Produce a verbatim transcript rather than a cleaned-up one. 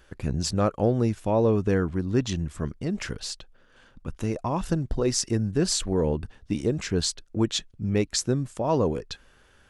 Americans not only follow their religion from interest, but they often place in this world the interest which makes them follow it.